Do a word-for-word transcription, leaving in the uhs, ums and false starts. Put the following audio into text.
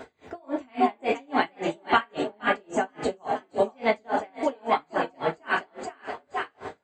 跟我们谈一谈，在今天晚上八点公开这一消息之后，我们现在知道在互联网上讲的炸涨、炸涨、炸涨，